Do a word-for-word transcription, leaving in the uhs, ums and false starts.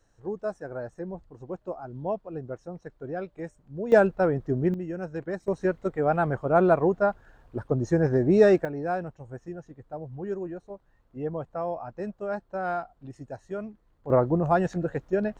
rutas y agradecemos por supuesto al M O P la inversión sectorial que es muy alta, veintiún mil millones de pesos, ¿cierto? Que van a mejorar la ruta, las condiciones de vida y calidad de nuestros vecinos y que estamos muy orgullosos y hemos estado atentos a esta licitación por algunos años haciendo gestiones